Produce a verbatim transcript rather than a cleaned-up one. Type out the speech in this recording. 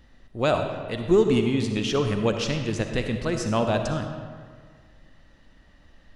Well, it will be amusing to show him what changes have taken place in all that time.